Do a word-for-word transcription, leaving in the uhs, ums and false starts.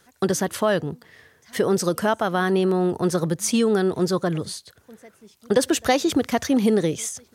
Und es hat Folgen für unsere Körperwahrnehmung, unsere Beziehungen, unsere Lust. Und das bespreche ich mit Katrin Hinrichs.